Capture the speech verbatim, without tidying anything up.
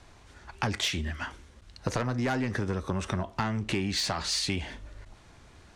al cinema. La trama di Alien credo la conoscano anche i sassi.